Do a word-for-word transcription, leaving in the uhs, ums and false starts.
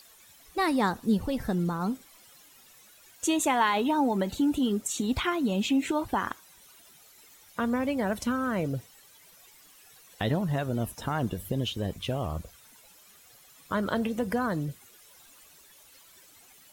那样你会很忙。接下来让我们听听其他延伸说法。I'm running out of time. I don't have enough time to finish that job. I'm under the gun.